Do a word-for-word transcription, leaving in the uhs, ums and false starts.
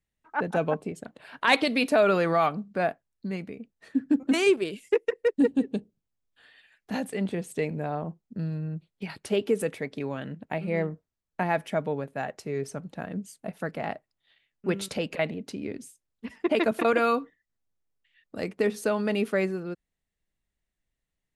The double T sound. I could be totally wrong, but maybe. Maybe. That's interesting though. Mm, yeah, take is a tricky one. I hear mm. I have trouble with that too sometimes. I forget which mm. take I need to use. Take a photo. Like there's so many phrases with